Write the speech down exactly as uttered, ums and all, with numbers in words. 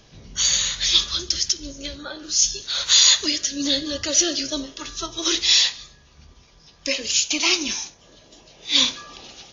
En cuanto esto me unía más, Lucía, voy a terminar en la cárcel. Ayúdame, por favor. Pero hiciste daño. No.